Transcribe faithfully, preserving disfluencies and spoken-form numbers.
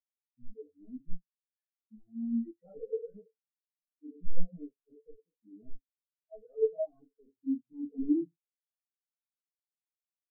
E, cara, eu não vou conhecer essa aqui, né? Agora eu já acho que também